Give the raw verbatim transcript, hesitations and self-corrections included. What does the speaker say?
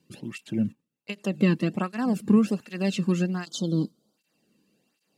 слушателям. Это пятая программа. В прошлых передачах уже начали